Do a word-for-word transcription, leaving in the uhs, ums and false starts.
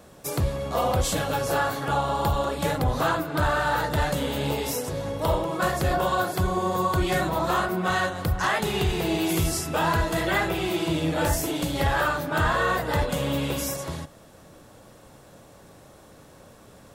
عاشق زهرای محمد علیست، قوت بازوی محمد علیست، بعد نبی وصی احمد